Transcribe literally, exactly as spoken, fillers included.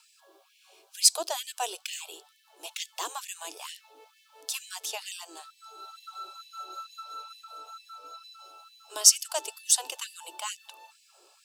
βρισκόταν ένα παλικάρι με κατάμαυρα μαλλιά και μάτια γαλανά. Μαζί του κατοικούσαν και τα γονικά του,